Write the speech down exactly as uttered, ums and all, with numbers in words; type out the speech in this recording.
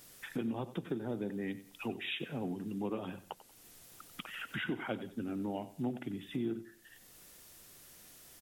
لأنه هالطفل هذا اللي أو أو المراهق بشوف حاجة من النوع ممكن يصير